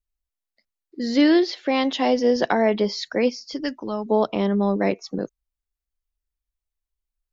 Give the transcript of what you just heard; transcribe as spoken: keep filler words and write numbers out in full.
Zoos franchises are a disgrace to the global animal rights movement.